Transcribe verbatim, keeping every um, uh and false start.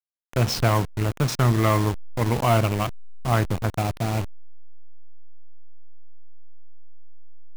Tässä on kyllä, tässä on kyllä ollut, ollut aidalla aito hätä päällä.